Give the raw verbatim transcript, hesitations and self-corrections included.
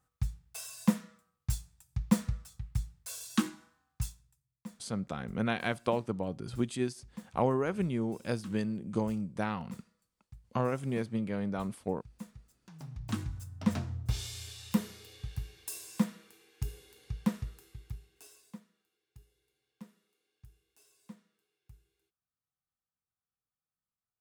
some time, and I, I've talked about this, which is our revenue has been going down. Our revenue has been going down for